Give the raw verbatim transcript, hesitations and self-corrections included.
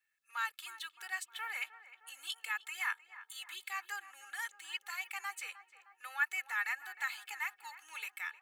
ᱢᱟᱨᱠᱤᱱ ᱡᱩᱠᱛᱚᱨᱟᱥᱴᱨᱚ ᱨᱮ ᱤᱧᱤᱡ ᱜᱟᱛᱮᱭᱟᱜ ᱤᱵᱷᱤ ᱠᱟᱨ ᱫᱚ ᱱᱩᱱᱟᱹᱜ ᱛᱷᱤᱨ ᱛᱟᱦᱮᱸ ᱠᱟᱱᱟ ᱡᱮ ᱱᱚᱣᱟᱛᱮ ᱫᱟᱬᱟᱱ ᱫᱚ ᱛᱟᱦᱮᱸ ᱠᱟᱱᱟ ᱠᱩᱠᱢᱩ ᱞᱮᱠᱟ ᱾